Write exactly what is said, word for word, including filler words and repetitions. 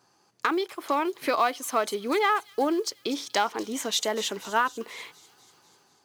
Am Mikrofon für euch ist heute Julia und ich darf an dieser Stelle schon verraten,